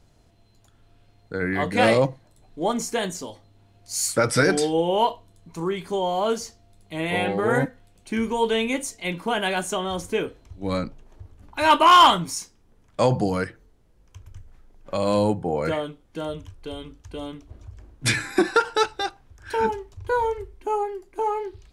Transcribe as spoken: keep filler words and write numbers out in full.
There you okay. go. One stencil. That's it? Oh, three claws. Amber. Oh. Two gold ingots. And Quentin, I got something else too. What? I got bombs! Oh boy. Oh boy. Dun, dun, dun, dun. dun, dun, dun, dun.